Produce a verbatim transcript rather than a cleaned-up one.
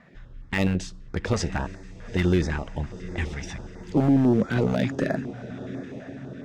And because of that, they lose out on everything. Ooh, I like that.